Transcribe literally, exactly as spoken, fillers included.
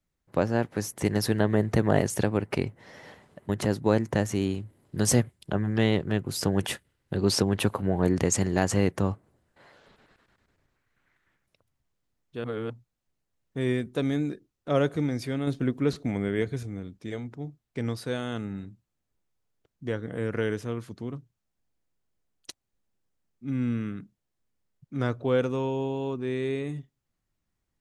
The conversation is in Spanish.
pasar, pues tienes una mente maestra porque muchas vueltas y no sé, a mí me, me gustó mucho. Me gustó mucho como el desenlace de todo. Ya veo. Eh, también, ahora que mencionas películas como de viajes en el tiempo, que no sean via- eh, Regresar al futuro. mm, Me acuerdo de